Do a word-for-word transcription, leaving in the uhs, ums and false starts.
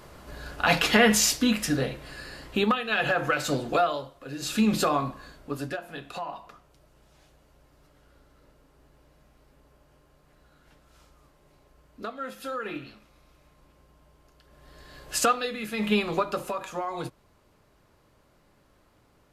I can't speak today. He might not have wrestled well, but his theme song was a definite pop. Number thirty. Some may be thinking, what the fuck's wrong with